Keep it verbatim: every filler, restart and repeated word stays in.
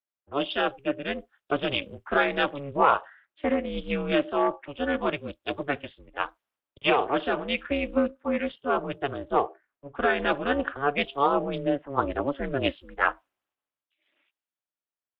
러시아 부대들은 여전히 우크라이나군과 체르니히우에서 교전을 벌이고 있다고 밝혔습니다. 이어 러시아군이 크이브 포위를 시도하고 있다면서 우크라이나군은 강하게 저항하고 있는 상황이라고 설명했습니다.